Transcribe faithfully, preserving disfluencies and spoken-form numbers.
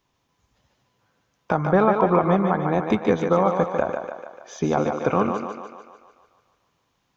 També l'acoblament magnètic es veu afectat, si hi ha electrons.